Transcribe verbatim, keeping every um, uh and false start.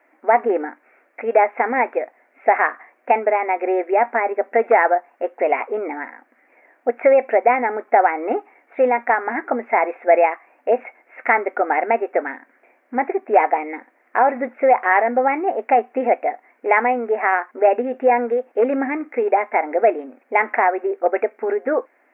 වගේම ක්‍රීඩා සමාජ සහ කැන්බරා නගරයේ ව්‍යාපාරික ප්‍රජාව එක් වෙලා ඉන්නවා. උත්සවයේ ප්‍රධාන අමුත්ත වන්නේ ශ්‍රී ලංකා මහ කොමසාරිස්වරයා එස් ස්කන්ද කුමාර මැතිතුමා. මතක තියාගන්න අවුරුදු උත්සවය ආරම්භ වන්නේ එකයි තිහට ළමයින්ගේ හා වැඩිහිටියන්ගේ එලිමහන් ක්‍රීඩා තරඟ වලින්. ලංකාවේදී ඔබට පුරුදු